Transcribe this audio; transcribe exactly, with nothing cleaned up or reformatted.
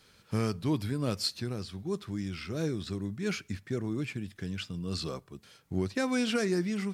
до двенадцати раз в год выезжаю за рубеж и в первую очередь, конечно, на Запад. Вот. Я выезжаю, я вижу